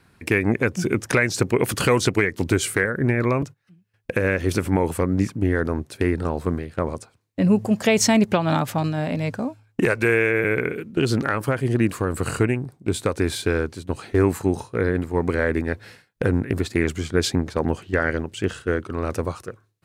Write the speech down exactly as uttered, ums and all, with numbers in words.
Het, het kleinste of het grootste project tot dusver in Nederland uh, heeft een vermogen van niet meer dan twee komma vijf megawatt. En hoe concreet zijn die plannen nou van uh, Eneco? Ja, de, er is een aanvraag ingediend voor een vergunning. Dus dat is, uh, het is nog heel vroeg uh, in de voorbereidingen. Een investeringsbeslissing zal nog jaren op zich uh, kunnen laten wachten.